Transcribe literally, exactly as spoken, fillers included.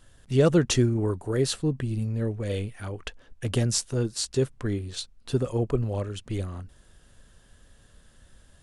The other two were gracefully beating their way out against the stiff breeze to the open waters beyond.